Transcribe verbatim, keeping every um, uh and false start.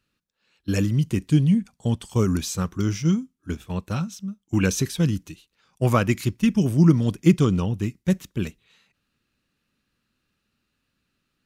La limite est tenue entre le simple jeu, le fantasme ou la sexualité. On va décrypter pour vous le monde étonnant des pet play.